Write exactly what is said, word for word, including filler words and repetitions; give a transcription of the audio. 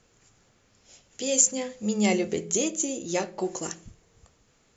песня меня любят дети я кукла